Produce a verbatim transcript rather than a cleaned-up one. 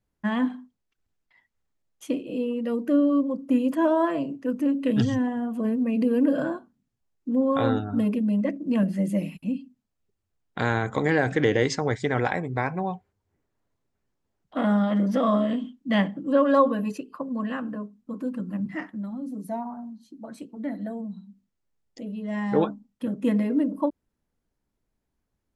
À, chị đầu tư một tí thôi, đầu tư kiểu như là với mấy đứa nữa mua À, mấy cái miếng đất nhỏ rẻ rẻ ấy. à có nghĩa là cứ để đấy xong rồi khi nào lãi mình bán đúng không? Ờ đúng rồi, để lâu lâu bởi vì chị không muốn làm đầu đầu tư kiểu ngắn hạn nó rủi ro, chị, bọn chị cũng để lâu mà. Tại vì Đúng là rồi. kiểu tiền đấy mình không